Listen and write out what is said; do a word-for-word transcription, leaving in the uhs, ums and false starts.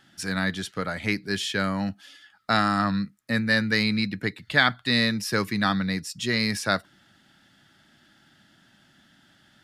and I just put, I hate this show. Um, and then they need to pick a captain. Sophie nominates Jace. Have